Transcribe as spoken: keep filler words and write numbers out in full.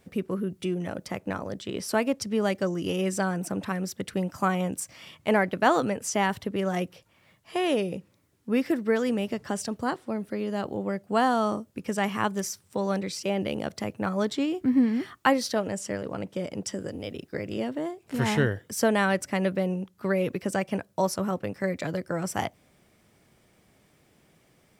people who do know technology. So I get to be like a liaison sometimes between clients and our development staff to be like, hey, we could really make a custom platform for you that will work well because I have this full understanding of technology. Mm-hmm. I just don't necessarily want to get into the nitty gritty of it. For yeah. sure. So now it's kind of been great because I can also help encourage other girls that